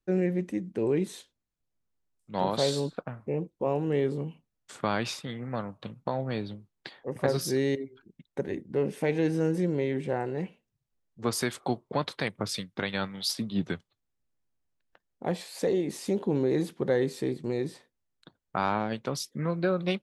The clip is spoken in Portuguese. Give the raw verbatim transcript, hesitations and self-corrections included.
dois mil e vinte e dois. Então faz um Nossa, tempão mesmo. faz sim, mano, tem pão mesmo. Vai Mas você, fazer. tre- dois- Faz dois anos e meio já, né? você ficou quanto tempo assim treinando em seguida? Acho seis, cinco meses por aí, seis meses. Ah, então não deu nem